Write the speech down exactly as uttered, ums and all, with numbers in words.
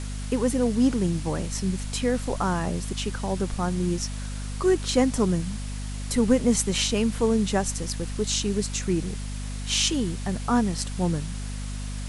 It was in a wheedling voice and with tearful eyes that she called upon these good gentlemen to witness the shameful injustice with which she was treated, she, an honest woman.